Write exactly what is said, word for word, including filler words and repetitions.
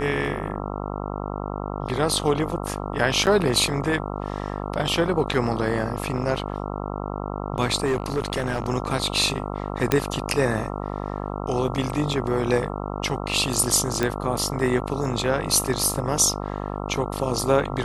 Ee, biraz Hollywood, yani şöyle şimdi ben şöyle bakıyorum olaya. Yani filmler başta yapılırken ya bunu kaç kişi, hedef kitle ne, olabildiğince böyle çok kişi izlesin, zevk alsın diye yapılınca ister istemez çok fazla bir